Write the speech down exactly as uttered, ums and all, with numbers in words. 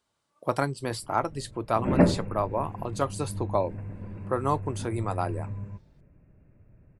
Quatre anys més tard disputà la mateixa prova als Jocs d'Estocolm, però no aconseguí medalla.